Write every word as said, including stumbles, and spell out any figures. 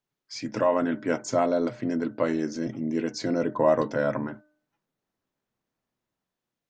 Si trova nel piazzale alla fine del paese, in direzione Recoaro Terme.